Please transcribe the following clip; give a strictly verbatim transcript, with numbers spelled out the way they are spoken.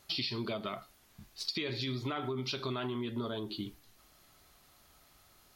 ci się gada, stwierdził z nagłym przekonaniem jednoręki.